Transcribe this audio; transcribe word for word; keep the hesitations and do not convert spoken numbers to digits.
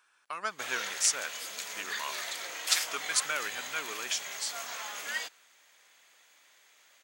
I remember hearing it said, he remarked, that Miss Mary had no relations.